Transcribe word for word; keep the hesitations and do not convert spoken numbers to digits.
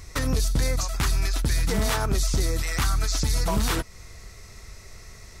In this bitch, yeah, I'm the shit.